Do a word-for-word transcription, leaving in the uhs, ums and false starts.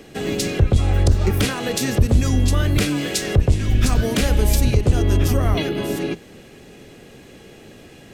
If knowledge is the new money, I won't ever see another drought.